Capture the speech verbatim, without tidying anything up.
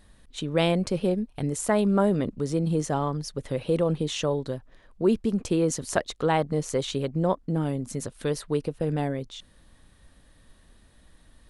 She ran to him, and the same moment was in his arms, with her head on his shoulder, weeping tears of such gladness as she had not known since the first week of her marriage.